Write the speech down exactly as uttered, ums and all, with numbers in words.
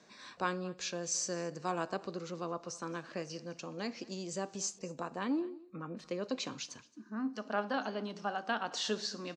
Pani przez dwa lata podróżowała po Stanach Zjednoczonych i zapis tych badań mamy w tej oto książce. Mhm, to prawda, ale nie dwa lata, a trzy w sumie,